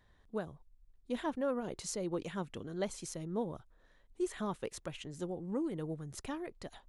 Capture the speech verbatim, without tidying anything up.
Well, you have no right to say what you have done unless you say more. These half expressions are what ruin a woman's character.